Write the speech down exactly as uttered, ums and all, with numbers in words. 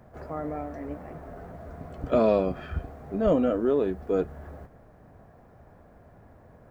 karma or anything? Uh, no, not really, but